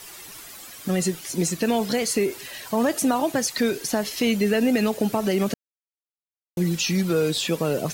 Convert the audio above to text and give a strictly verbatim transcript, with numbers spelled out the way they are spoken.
Non mais c'est, mais c'est tellement vrai. C'est... En fait, c'est marrant parce que ça fait des années maintenant qu'on parle d'alimentation sur YouTube, sur Instagram.